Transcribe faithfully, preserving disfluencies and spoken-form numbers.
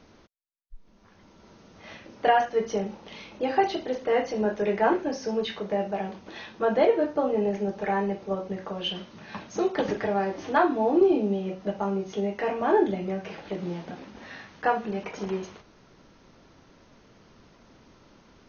Здравствуйте! Я хочу представить вам эту элегантную сумочку Дебора. Модель выполнена из натуральной плотной кожи. Сумка закрывается на молнию и имеет дополнительные карманы для мелких предметов. В комплекте есть